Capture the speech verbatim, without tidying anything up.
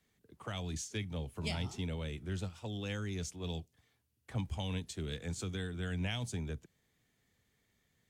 Crowley signal from yeah. nineteen oh eight. There's a hilarious little component to it. And so they're they're announcing that